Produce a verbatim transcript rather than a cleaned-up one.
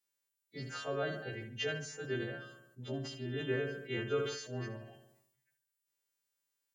Il travaille avec Jan Sadeler, dont il est l'élève et adopte son genre.